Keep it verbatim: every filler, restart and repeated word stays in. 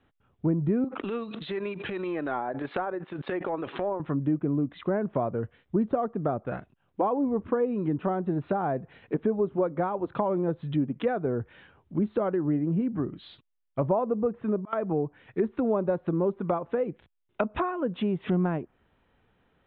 When Duke, Luke, Jenny, Penny, and I decided to take on the farm from Duke and Luke's grandfather, we talked about that. While we were praying and trying to decide if it was what God was calling us to do together, we started reading Hebrews. Of all the books in the Bible, it's the one that's the most about faith. Apologies for my